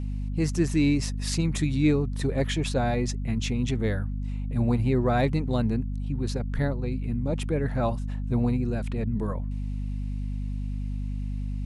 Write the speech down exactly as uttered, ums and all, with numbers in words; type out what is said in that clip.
His disease seemed to yield to exercise and change of air, and when he arrived in London, he was apparently in much better health than when he left Edinburgh.